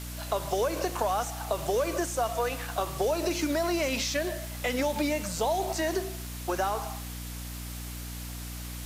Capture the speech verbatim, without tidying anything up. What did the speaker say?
Avoid the cross, avoid the suffering, avoid the humiliation, and you'll be exalted without